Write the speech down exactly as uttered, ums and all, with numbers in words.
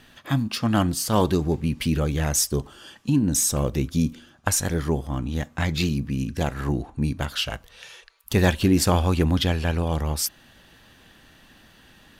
همچنان ساده و بی پیرایه است و این سادگی اثر روحانی عجیبی در روح می بخشد که در کلیساهای مجلل و آراست